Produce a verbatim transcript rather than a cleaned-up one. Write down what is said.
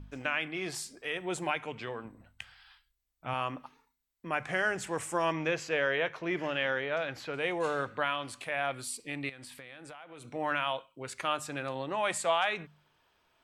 the nineties, it was Michael Jordan. Um, my parents were from this area, Cleveland area, and so they were Browns, Cavs, Indians fans. I was born out Wisconsin and Illinois, so I